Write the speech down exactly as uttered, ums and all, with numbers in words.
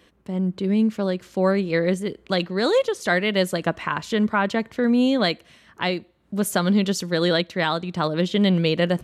been doing for like four years. It like really just started as like a passion project for me. Like I was someone who just really liked reality television and made it a